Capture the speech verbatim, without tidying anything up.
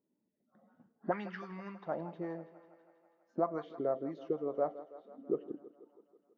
همین‌جور موند تا اینکه ساقش لبریز شد و رفت دکتر.